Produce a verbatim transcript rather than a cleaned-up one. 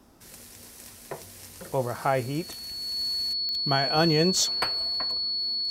over high heat. My onions